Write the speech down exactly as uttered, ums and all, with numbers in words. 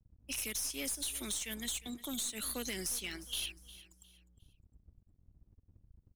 ejercía esas funciones un consejo de ancianos.